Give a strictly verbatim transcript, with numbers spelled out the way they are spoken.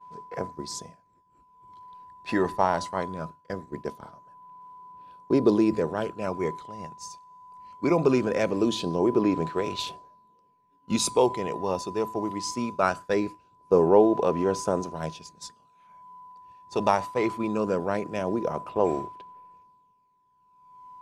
every sin. Purify us right now, every defilement. We believe that right now we are cleansed. We don't believe in evolution, Lord. We believe in creation. You spoke and it was, so therefore we receive by faith the robe of your son's righteousness, Lord. So by faith we know that right now we are clothed